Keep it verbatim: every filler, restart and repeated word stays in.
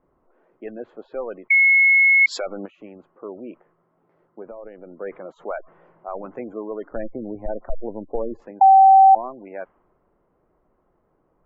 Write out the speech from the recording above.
In this facility, seven machines per week without even breaking a sweat. Uh, when things were really cranking, we had a couple of employees, things were wrong, we had